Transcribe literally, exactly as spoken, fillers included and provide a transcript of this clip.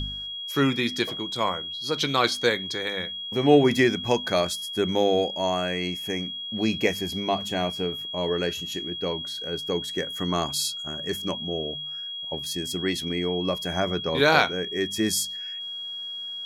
through these difficult times. It's such a nice thing to hear. The more we do the podcast, the more I think we get as much out of our relationship with dogs as dogs get from us, uh, if not more. Obviously, there's a reason we all love to have a dog. Yeah. But it is...